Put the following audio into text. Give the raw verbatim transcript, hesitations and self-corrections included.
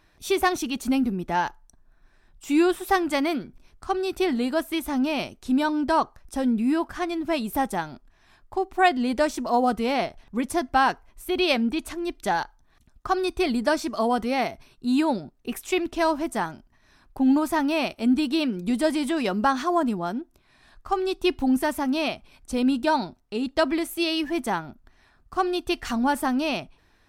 시상식이 진행됩니다. 주요 수상자는 커뮤니티 리거시 상의 김영덕 전 뉴욕 한인회 이사장, 코퍼레이트 리더십 어워드의 리처드 박 시티 엠디 창립자, 커뮤니티 리더십 어워드의 이용 익스트림 케어 회장, 공로상의 앤디 김 뉴저지주 연방 하원의원, 커뮤니티 봉사상의 재미경 에이더블유씨에이 회장, 커뮤니티 강화상의